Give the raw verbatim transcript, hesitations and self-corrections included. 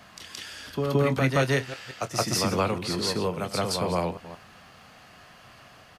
V tvojom prípade, a ty si dva roky usilovne pracoval.